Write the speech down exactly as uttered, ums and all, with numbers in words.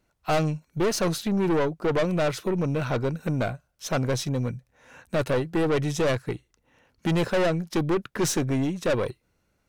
आं बे सावस्रि मिरुआव गोबां नार्सफोर मोननो हागोन होनना सानगासिनोमोन, नाथाय बेबायदि जायाखै। बिनिखाय आं जोबोद गोसो गैयै जाबाय।